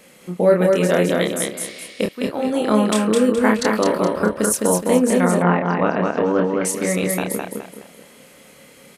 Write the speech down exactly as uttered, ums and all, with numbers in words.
on board with these arguments. If we only own truly practical or purposeful things in our lives, what a soulless experience that is.